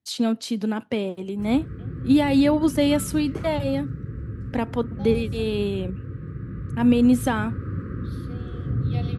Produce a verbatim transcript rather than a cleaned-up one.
tinham tido na pele, né? E aí eu usei a sua ideia para poder amenizar. Sim, e ali